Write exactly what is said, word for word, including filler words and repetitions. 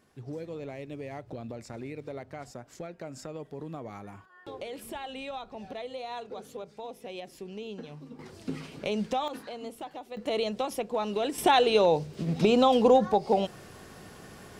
El juego de la N B A cuando al salir de la casa fue alcanzado por una bala. Él salió a comprarle algo a su esposa y a su niño. Entonces, en esa cafetería, entonces cuando él salió, vino un grupo con